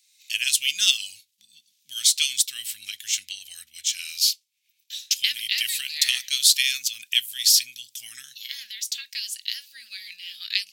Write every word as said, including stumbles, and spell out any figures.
And as we know, we're a stone's throw from Lankershim Boulevard, which has twenty Ev- different taco stands on every single corner. Yeah, there's tacos everywhere now. I